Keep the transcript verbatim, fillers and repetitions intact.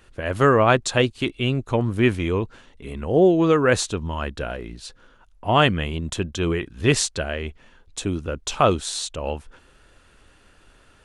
if ever I take it in convivial in all the rest of my days, I mean to do it this day to the toast of